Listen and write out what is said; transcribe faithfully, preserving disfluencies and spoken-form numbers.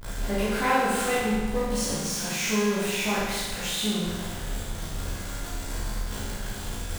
Like a crowd of frightened porpoises, a shoal of sharks pursue.